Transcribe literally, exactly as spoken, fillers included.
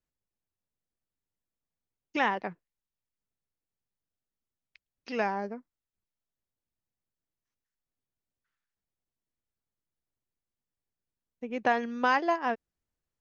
Claro, claro. ¿De qué tan mala?